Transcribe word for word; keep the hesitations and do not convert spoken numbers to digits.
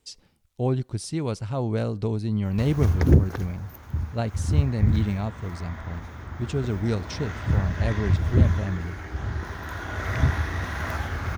all you could see was how well those in your neighborhood were doing, like seeing them eating out, for example, which was a real treat for an average Korean family.